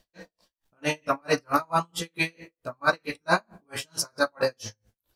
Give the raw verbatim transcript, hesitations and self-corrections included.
અને તમારે જણાવવાનું છે કે તમારે કેટલા ક્વેશ્ચન સાચા પડ્યા છે।